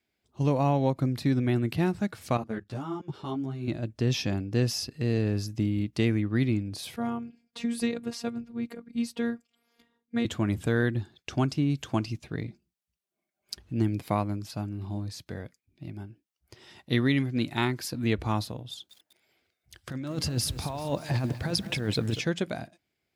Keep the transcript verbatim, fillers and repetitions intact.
Hello all, welcome to the Manly Catholic, Father Dom Homily Edition. This is the daily readings from Tuesday of the seventh week of Easter, May twenty-third, twenty twenty-three. In the name of the Father, and the Son, and the Holy Spirit. Amen. A reading from the Acts of the Apostles. For Miletus, Paul had the presbyters of the church of